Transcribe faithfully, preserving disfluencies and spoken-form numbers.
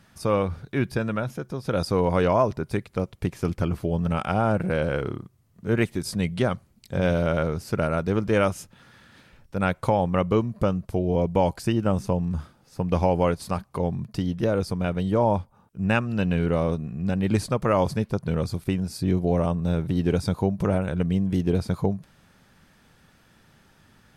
Så utseendemässigt och sådär så har jag alltid tyckt att Pixel-telefonerna är eh, riktigt snygga. Eh, sådär. Det är väl deras, den här kamerabumpen på baksidan som, som det har varit snack om tidigare, som även jag nämner nu då. När ni lyssnar på det här avsnittet nu då, så finns ju våran videorecension på det här, eller min videorecension.